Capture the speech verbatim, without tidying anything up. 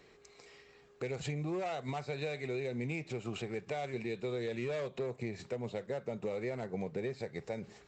Pero sin duda, más allá de que lo diga el ministro, su secretario, el director de Vialidad o todos que estamos acá, tanto Adriana como Teresa, que están